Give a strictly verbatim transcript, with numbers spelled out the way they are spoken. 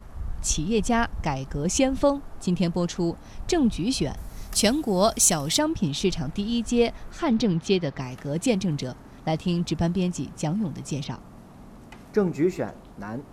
企业家改革先锋今天播出，政局选全国小商品市场第一街汉正街的改革见证者，来听值班编辑蒋勇的介绍。政局选难，